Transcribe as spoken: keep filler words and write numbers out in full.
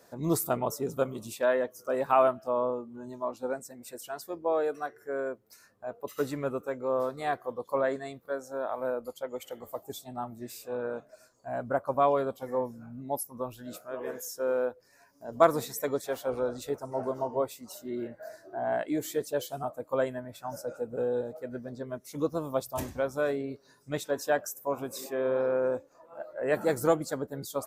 Mnóstwo emocji jest we mnie dzisiaj. Jak tutaj jechałem, to niemalże ręce mi się trzęsły, bo jednak podchodzimy do tego nie jako do kolejnej imprezy, ale do czegoś, czego faktycznie nam gdzieś brakowało i do czego mocno dążyliśmy, więc bardzo się z tego cieszę, że dzisiaj to mogłem ogłosić i już się cieszę na te kolejne miesiące, kiedy, kiedy będziemy przygotowywać tą imprezę i myśleć, jak stworzyć, jak, jak zrobić, aby te mistrzostwa